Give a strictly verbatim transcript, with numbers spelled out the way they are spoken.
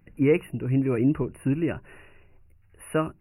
Eriksen, du hende vi var inde på tidligere, så